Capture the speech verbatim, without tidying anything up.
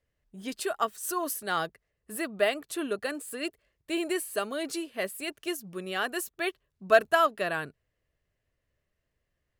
یہ چھ افسوسناک ز بنٛک چھ لوٗکن سۭتۍ تہنٛدس سمٲجی حیثیت کس بنیادس پیٹھ برتاؤ کران۔